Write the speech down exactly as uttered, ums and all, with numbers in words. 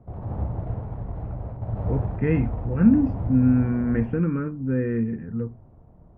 Ok, Juanes, mm, me suena más de lo